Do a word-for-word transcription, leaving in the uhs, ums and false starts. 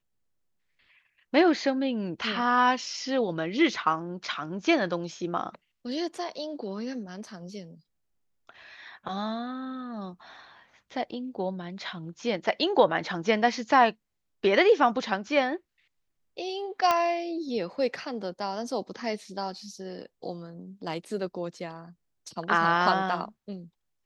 没有生命，嗯，它是我们日常常见的东西吗？我觉得在英国应该蛮常见的。啊，在英国蛮常见，在英国蛮常见，但是在别的地方不常见。应该也会看得到，但是我不太知道，就是我们来自的国家常不常看啊。到。嗯